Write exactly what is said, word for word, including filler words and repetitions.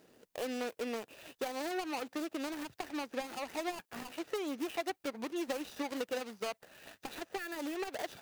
ان ان يعني انا لما قلت لك ان انا هفتح مزرعه او حاجه، هحس ان دي حاجه بتربطني زي الشغل كده بالظبط، فحتى انا ليه ما بقاش